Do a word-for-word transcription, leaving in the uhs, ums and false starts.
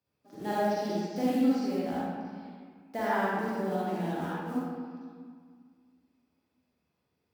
na rozšíření celého světa, tak by to byla mega láko.